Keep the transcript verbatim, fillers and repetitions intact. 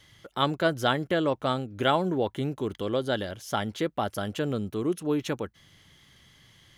आमकां जाणट्या लोकांक ग्रावंड वॉकिंग करतलो जाल्यार सांजचें पांचांच्या नंतरूच वयचें पडटा.